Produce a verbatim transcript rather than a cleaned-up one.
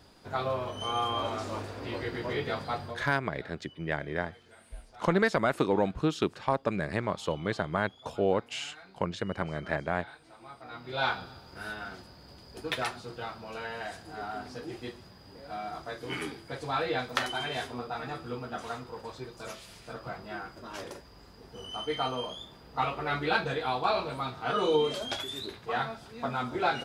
ฆ่าใหม่ทางจิตวิญญาณนี้ได้คนที่ไม่สามารถฝึกอารมณ์เพื่อสืบทอดตำแหน่งให้เหมาะสมไม่สามารถโค้ชคนที่จะมาทำงานแทนได้itu sudah sudah mulai uh, sedikit uh, apa itu kecuali yang kementangan ya kementangannya belum mendapatkan proporsi ter, terbanyak gitu. Tapi kalau kalau penampilan dari awal memang harus ya penampilan